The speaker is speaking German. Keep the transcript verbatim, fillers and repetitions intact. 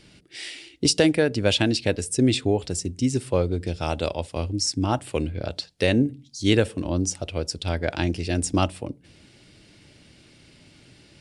Ich denke, die Wahrscheinlichkeit ist ziemlich hoch, dass ihr diese Folge gerade auf eurem Smartphone hört. Denn jeder von uns hat heutzutage eigentlich ein Smartphone.